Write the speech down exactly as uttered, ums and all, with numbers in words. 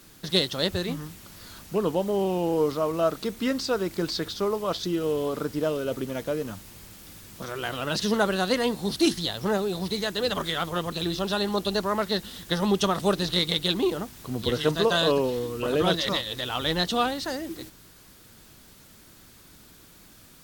Es que he hecho, ¿eh, Pedri? Uh-huh. Bueno, vamos a hablar. ¿Qué piensa de que el sexólogo ha sido retirado de la primera cadena? Pues la, la verdad es que es una verdadera injusticia. Es una injusticia tremenda, porque por, por televisión salen un montón de programas que, que son mucho más fuertes que, que, que el mío, ¿no? Como por y ejemplo, esta, esta, o por la ejemplo de, de, de la Olena Ochoa esa, ¿eh?